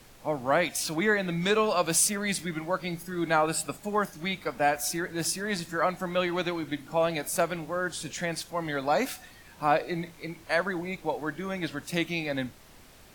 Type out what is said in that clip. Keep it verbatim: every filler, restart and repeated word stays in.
All right, so we are in the middle of a series we've been working through now. This is the fourth week of that ser- this series. If you're unfamiliar with it, we've been calling it Seven Words to Transform Your Life. Uh, in, in every week, what we're doing is we're taking an